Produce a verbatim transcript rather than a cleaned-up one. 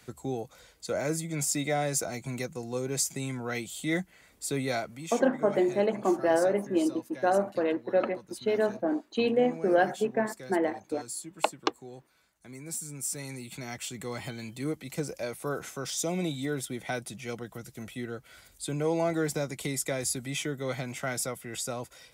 cool. So as you can see, guys, I can get the Lotus theme right here. So yeah, be sure Otros potenciales compradores identificados por el propio fichero son Chile, Sudáfrica, Malasia. Super, super cool. I mean, this is insane that you can actually go ahead and do it, because for, for so many years we've had to jailbreak with the computer. So no longer is that the case, guys. So be sure to go ahead and try this out for yourself.